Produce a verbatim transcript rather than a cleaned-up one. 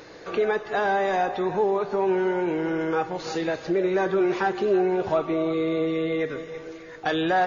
حكمت آياته ثم فصلت من لدن حكيم خبير.